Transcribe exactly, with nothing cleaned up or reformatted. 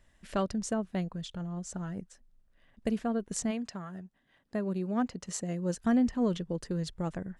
He felt himself vanquished on all sides, but he felt at the same time that what he wanted to say was unintelligible to his brother,